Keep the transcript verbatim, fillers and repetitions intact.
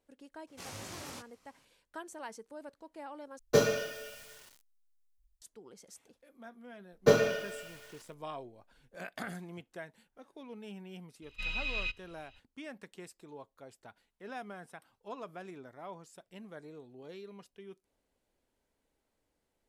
pyrkii kaikin tavoin sanomaan, että kansalaiset voivat kokea olevansa vastuullisesti. Mä myönnän, mä olen tässä suhteessa vauva. Äh, nimittäin mä kuulun niihin ihmisiin, jotka haluavat elää pientä keskiluokkaista elämäänsä, olla välillä rauhassa, en välillä lue ilmastojuttuja.